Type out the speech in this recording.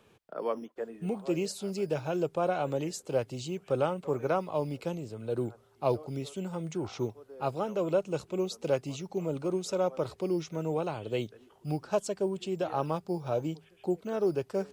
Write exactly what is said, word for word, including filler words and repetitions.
موږ د دې ستونزې د حل لپاره عملي ستراتیژي، پلان، پروګرام او میکانیزم لرو او کمیسیون هم جوړ شو. افغان دولت له خپلو ستراتیژیکو ملګرو سره پر خپلو ژمنو ولاړ دی. موږ هڅه کوو چې د عامه پوهاوي، کوکنارو د کښت